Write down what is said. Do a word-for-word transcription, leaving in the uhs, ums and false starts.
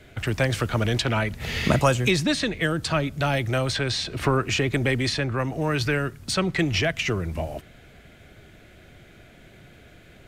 Doctor, thanks for coming in tonight. My pleasure. Is this an airtight diagnosis for shaken baby syndrome, or is there some conjecture involved?